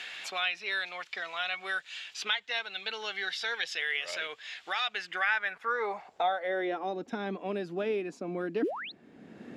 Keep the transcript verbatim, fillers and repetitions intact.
X Y Z here in North Carolina. We're smack dab in the middle of your service area. Right. So Rob is driving through our area all the time on his way to somewhere different.